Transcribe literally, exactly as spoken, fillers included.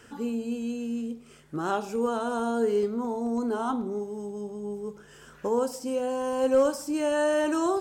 Ma joie et mon amour, au ciel, au ciel, au